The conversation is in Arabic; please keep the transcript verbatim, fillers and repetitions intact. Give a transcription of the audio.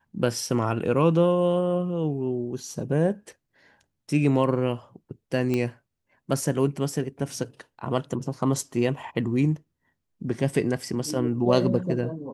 بس مع الإرادة والثبات تيجي مرة والتانية. مثلا لو انت مثلا لقيت نفسك عملت مثلا خمس أيام حلوين، بكافئ نفسي مثلا بوجبة كده.